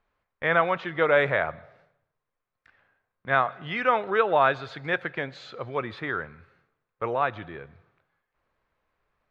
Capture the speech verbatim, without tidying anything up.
And I want you to go to Ahab. Now, you don't realize the significance of what he's hearing, but Elijah did.